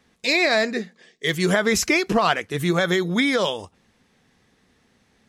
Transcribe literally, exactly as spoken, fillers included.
And if you have a skate product, if you have a wheel,